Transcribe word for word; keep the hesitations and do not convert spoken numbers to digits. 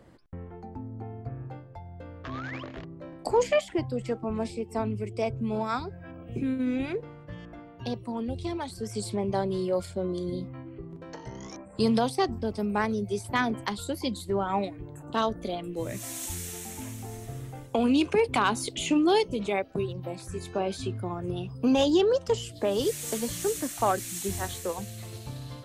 Kush është këtu që po më shqetëson vërtet mua? Hmm? E po, nuk jam ashtu si që mendoni jo fëmijë. Ju ndoshta do të mbani distancë ashtu si që dua unë, pa u trembur. Unë i përkas shumë lloje të gjarpërimbesh, si që po e shikoni. Ne jemi të shpejtë dhe shumë të fortë gjithashtu.